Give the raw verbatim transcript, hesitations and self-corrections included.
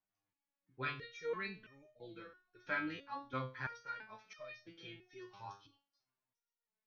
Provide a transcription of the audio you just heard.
When the children grew older, the family outdoor pastime of choice became field hockey.